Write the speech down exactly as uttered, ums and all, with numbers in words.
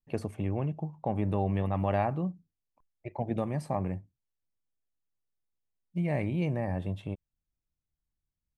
que eu sou filho único, convidou o meu namorado e convidou a minha sogra. E aí, né, a gente